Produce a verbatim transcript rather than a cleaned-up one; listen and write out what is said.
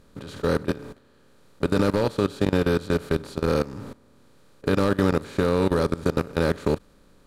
described it. But then I've also seen it as if it's um, an argument of show rather than a, an actual